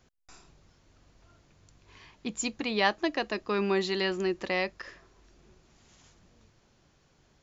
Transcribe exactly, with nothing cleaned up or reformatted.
идти приятно ка такой мой железный трек